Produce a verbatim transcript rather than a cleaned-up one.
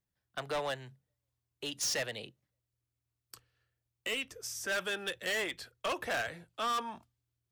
I'm going eight seven eight. eight seven eight. Okay. Um,